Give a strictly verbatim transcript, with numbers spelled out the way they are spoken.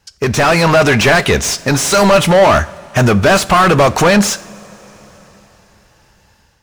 Italian leather jackets, and so much more. And the best part about Quince?